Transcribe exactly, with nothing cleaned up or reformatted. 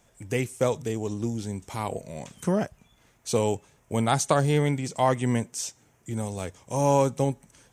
they felt they were losing power on. Correct. So when I start hearing these arguments, you know, like, oh, don't